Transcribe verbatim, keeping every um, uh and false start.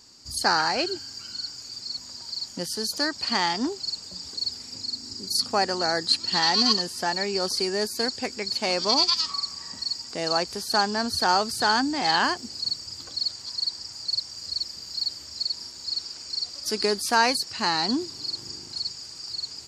side. This is their pen. It's quite a large pen. In the center you'll see this their picnic table. They like to sun themselves on that. It's a good size pen.